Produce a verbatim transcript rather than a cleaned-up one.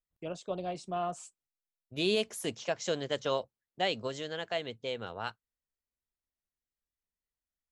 よろしくお願いします。ディーエックス 企画書ネタ帳だいごじゅうななかいめテーマは、